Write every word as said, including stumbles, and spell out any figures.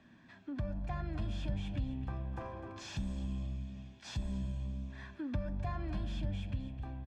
bo tam misio śpi. Ci, ci, bo tam misio śpi.